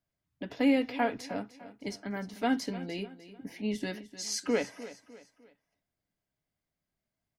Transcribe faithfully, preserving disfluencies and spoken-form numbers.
The player character is inadvertently infused with Scriff.